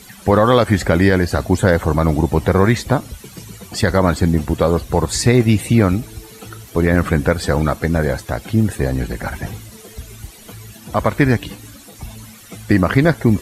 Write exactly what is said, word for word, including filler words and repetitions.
Por ahora la Fiscalía les acusa de formar un grupo terrorista. Si acaban siendo imputados por sedición, podrían enfrentarse a una pena de hasta quince años de cárcel. A partir de aquí, ¿te imaginas que un